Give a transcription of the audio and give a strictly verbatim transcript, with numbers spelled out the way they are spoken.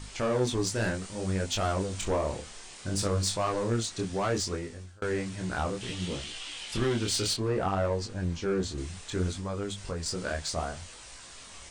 Charles was then only a child of twelve, and so his followers did wisely in hurrying him out of England, through the Scilly Isles and Jersey, to his mother's place of exile.